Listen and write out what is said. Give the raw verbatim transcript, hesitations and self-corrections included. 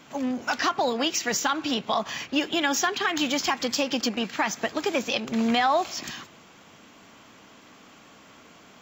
a couple of weeks for some people. You, you know, sometimes you just have to take it to be pressed. But look at this, it melts